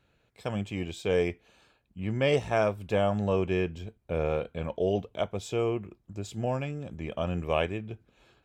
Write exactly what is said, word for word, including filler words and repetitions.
coming to you to say, you may have downloaded uh, an old episode this morning, The Uninvited,